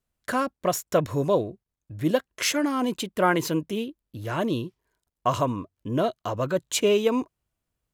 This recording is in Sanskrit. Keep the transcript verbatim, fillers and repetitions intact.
का-प्रस्थभूमौ विलक्षणानि चित्राणि सन्ति यानि अहं न अवगच्छेयम्?